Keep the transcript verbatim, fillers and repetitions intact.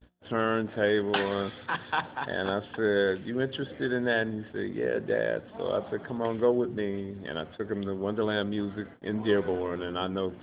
turntable, and, and I said, "You interested in that?" And he said, "Yeah, Dad." So I said, "Come on, go with me." And I took him to Wonderland Music in Dearborn, and I know